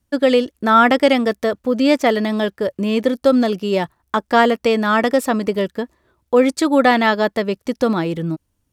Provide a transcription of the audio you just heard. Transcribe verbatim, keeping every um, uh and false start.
കളിൽ നാടകരംഗത്ത് പുതിയ ചലനങ്ങൾക്ക് നേതൃത്വം നൽകിയ അക്കാലത്തെ നാടകസമിതികൾക്ക് ഒഴിച്ചുകൂടാനാകാത്ത വ്യക്തിത്വമായിരുന്നു